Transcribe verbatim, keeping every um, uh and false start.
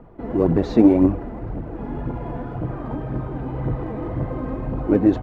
will be singing with his